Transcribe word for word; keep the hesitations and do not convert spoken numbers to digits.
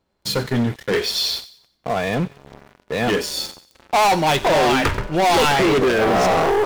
Suck in your face. Oh, I am? Damn. Yes. Oh my god! Oh, why?